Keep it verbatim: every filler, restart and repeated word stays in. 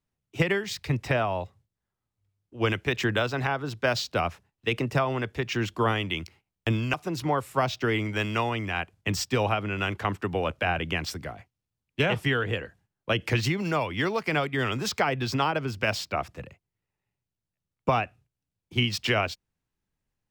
hitters can tell when a pitcher doesn't have his best stuff. They can tell when a pitcher's grinding. And nothing's more frustrating than knowing that and still having an uncomfortable at bat against the guy. Yeah. If you're a hitter. Like, because you know, you're looking out, you're going, this guy does not have his best stuff today. But he's just